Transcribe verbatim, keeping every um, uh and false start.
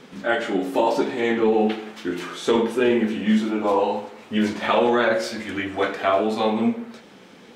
actual faucet handle, your soap thing if you use it at all, even towel racks if you leave wet towels on them.